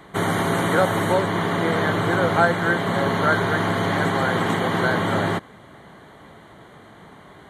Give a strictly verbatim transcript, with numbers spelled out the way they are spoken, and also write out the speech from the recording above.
Get up as close as you can, get a hydrant, and try to drink the can line from that side.